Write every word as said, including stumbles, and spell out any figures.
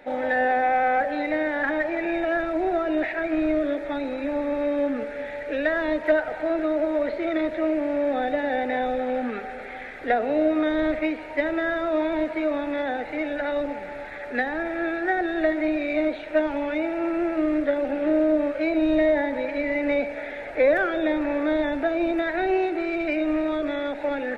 لا إله إلا هو الحي القيوم لا تأخذه سنة ولا نوم له ما في السماوات وما في الأرض من ذا الذي يشفع عنده إلا بإذنه يعلم ما بين أيديهم وما خلفهم